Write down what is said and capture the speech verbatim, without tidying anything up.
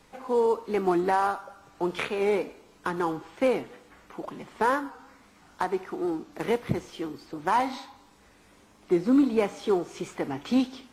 Les mollahs ont créé un enfer pour les femmes avec une répression sauvage, des humiliations systématiques,